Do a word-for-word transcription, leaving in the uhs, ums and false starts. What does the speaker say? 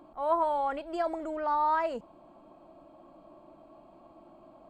โอ้โหนิดเดียวมึงดูรอย